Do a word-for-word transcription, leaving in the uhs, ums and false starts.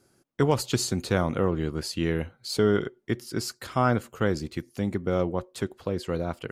It was just in town earlier this year, so it's, it's kind of crazy to think about what took place right after.